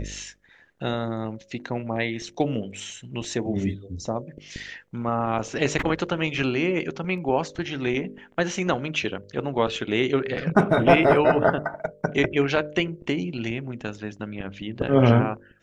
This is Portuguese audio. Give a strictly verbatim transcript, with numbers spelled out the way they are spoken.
Uh, ficam mais comuns no seu ouvido, Isso. sabe? Mas é, você comentou também de ler, eu também gosto de ler, mas assim, não, mentira, eu não gosto de ler. Eu, é, ler, eu, eu, eu já tentei ler muitas vezes na minha vida, eu já, Aham.